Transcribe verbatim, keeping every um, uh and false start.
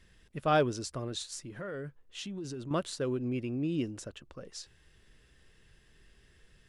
If I was astonished to see her, she was as much so in meeting me in such a place.